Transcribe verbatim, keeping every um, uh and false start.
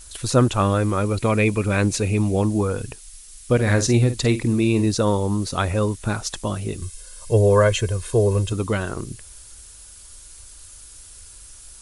For some time I was not able to answer him one word, but as he had taken me in his arms I held fast by him, or I should have fallen to the ground.